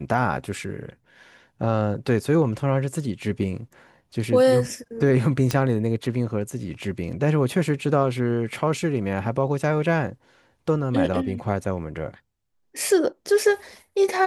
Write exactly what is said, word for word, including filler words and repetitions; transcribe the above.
大，就是，嗯、对，所以我们通常是自己制冰，就是我也用，是。对，用冰箱里的那个制冰盒自己制冰。但是我确实知道是超市里面，还包括加油站，都能买到冰嗯嗯。块在我们这儿。是的，就是一开